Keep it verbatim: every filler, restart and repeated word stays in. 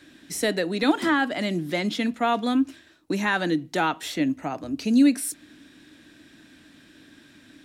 You said that we don't have an invention problem, we have an adoption problem. Can you explain?